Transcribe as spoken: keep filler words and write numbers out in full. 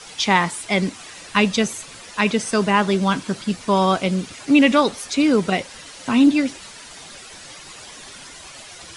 chess. And I just, I just so badly want for people, and I mean, adults too, but find your